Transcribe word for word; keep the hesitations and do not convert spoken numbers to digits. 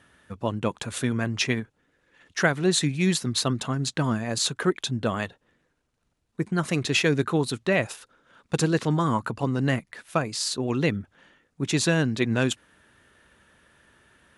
upon Doctor Fu Manchu. Travellers who use them sometimes die as Sir Crichton died, with nothing to show the cause of death but a little mark upon the neck, face, or limb, which is earned in those